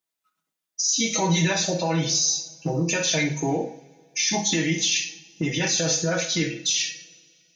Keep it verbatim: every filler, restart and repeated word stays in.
Six candidats sont en lice, dont Loukachenko, Choukievitch et Vyacheslav Kievitch.